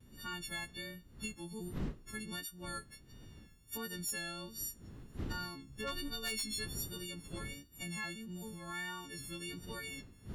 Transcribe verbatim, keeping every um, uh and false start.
Contractor, people who pretty much work for themselves. Um, building relationships is really important, and how you move around is really important.